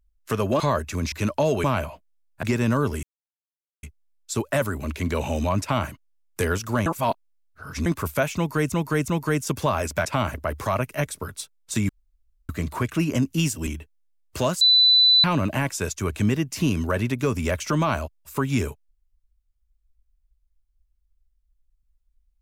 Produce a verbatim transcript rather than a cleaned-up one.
For the one card to ensure you can always smile and get in early so everyone can go home on time. There's Grainger, professional grades, no grades, no grade supplies backed time by product experts, so you can quickly and easily. Plus, count on access to a committed team ready to go the extra mile for you.